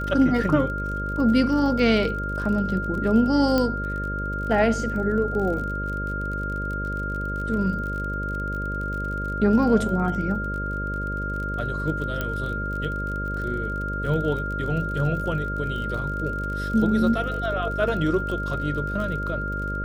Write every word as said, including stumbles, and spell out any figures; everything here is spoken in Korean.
근데 그, 그 미국에 가면 되고 영국 날씨 별로고 좀 영국을 좋아하세요? 아니요, 그것보다는 우선 여, 그 영어권 영어, 영어권이기도 하고 거기서 음. 다른 나라 다른 유럽 쪽 가기도 편하니까